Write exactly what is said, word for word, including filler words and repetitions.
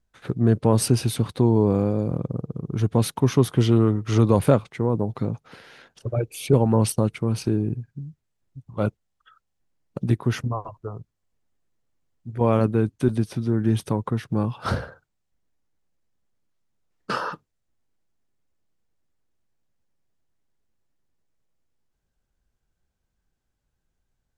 Mes pensées, c'est surtout, euh, je pense qu'aux choses que je, que je dois faire, tu vois. Donc, euh, ça va être sûrement ça, tu vois. C'est ça va être des cauchemars. de- Voilà, des, des, des to-do list en cauchemar.